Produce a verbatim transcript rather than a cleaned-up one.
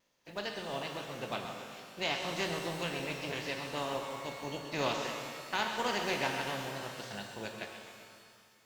একবার যে তুমি অনেকবার শুনতে পারবা। কিন্তু এখন যে নতুন করে রিমেক যে হয়েছে এখন তো কত প্রযুক্তিও আছে। তারপরেও দেখবে এই গানটা তোমার মনে ধরতেছে না খুব একটা।